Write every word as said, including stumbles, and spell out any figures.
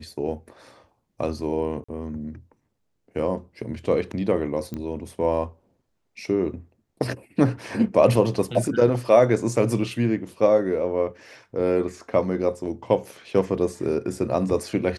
so. Also, ähm, ja, ich habe mich da echt niedergelassen, so. Das war schön. Beantwortet das ein bisschen deine Frage? Es ist halt so eine schwierige Frage, aber äh, das kam mir gerade so im Kopf. Ich hoffe, das äh, ist ein Ansatz vielleicht